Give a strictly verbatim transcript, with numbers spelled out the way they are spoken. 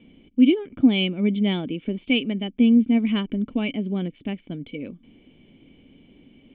We do not claim originality for the statement that things never happen quite as one expects them to.